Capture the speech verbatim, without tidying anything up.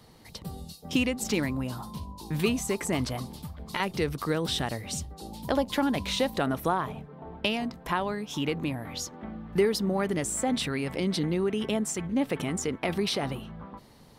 Heated steering wheel, V six engine, active grille shutters, electronic shift on the fly, and power heated mirrors. There's more than a century of ingenuity and significance in every Chevy.